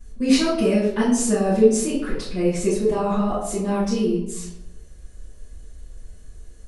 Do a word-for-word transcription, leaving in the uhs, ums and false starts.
We shall give and serve in secret places with our hearts in our deeds.